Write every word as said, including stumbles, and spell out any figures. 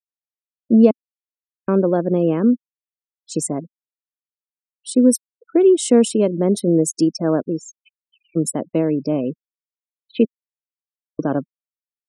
Yeah, around eleven a.m., she said. She was pretty sure she had mentioned this detail at least times that very day. She pulled out of